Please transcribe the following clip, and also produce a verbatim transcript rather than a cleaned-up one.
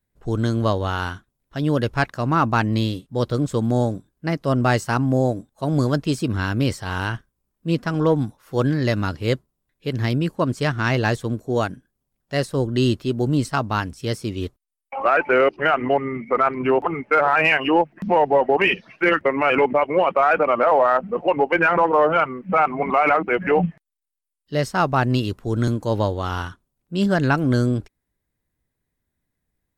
ผู้หนึ่งว่าว่าพายุได้พัดเข้ามาบ้านนี้บ่ถึงชั่วโมงในตอนบ่ายสามโมงของมื้อวันที่สิบห้าเมษายนมีทั้งลมฝนและหมากเห็บเฮ็ดให้มีความเสียหายหลายสมควรแต่โชคดีที่บ่มีชาวบ้านเสียชีวิตหลายเติบงานมนต์ตอนนั้นอยู่มันเสียหายแห้งอยู่บ่บ่บ่มีเสียต้นไม้ลมทับงัวตายตอนนั้นแล้วว่าแต่คนบ่เป็นหยังดอกเราเฮือนซ่านมนต์หลายหลังเติบอยู่และชาวบ้านนี้อีกผู้นึงก็ว่าว่ามีเฮือนหลังนึง